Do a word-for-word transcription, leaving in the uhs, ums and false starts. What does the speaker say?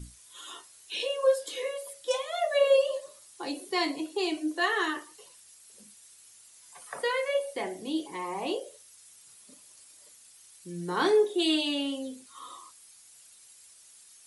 He was too scary. I sent him back. So they sent me a monkey.